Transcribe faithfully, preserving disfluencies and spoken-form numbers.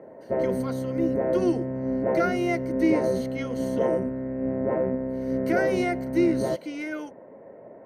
que eu faço a mim? Tu, quem é que dizes que eu sou? Quem é que dizes que eu